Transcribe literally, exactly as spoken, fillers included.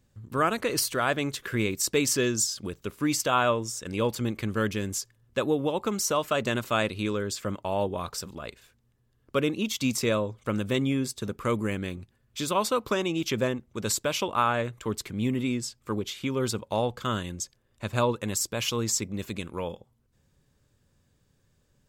Veronica is striving to create spaces with the freestyles and the ultimate convergence that will welcome self-identified healers from all walks of life. But in each detail, from the venues to the programming, she's also planning each event with a special eye towards communities for which healers of all kinds have held an especially significant role.